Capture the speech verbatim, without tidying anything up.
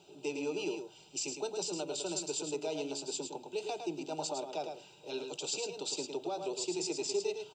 de Biobío. Y si encuentras a una persona en situación de calle, en una situación compleja, te invitamos a marcar el ochocientos, ciento cuatro, setecientos setenta y siete